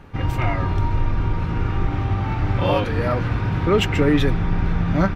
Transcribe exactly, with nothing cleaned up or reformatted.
Confirm. Bloody hell. It was crazy. Huh?